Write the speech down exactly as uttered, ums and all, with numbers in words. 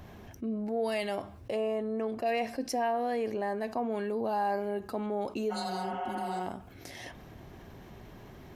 Bueno, eh, nunca había escuchado de Irlanda como un lugar como ideal para,